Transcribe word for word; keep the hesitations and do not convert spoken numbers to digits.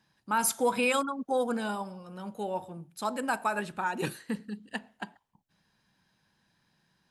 Mas correr eu não corro, não. Não corro. Só dentro da quadra de pádel.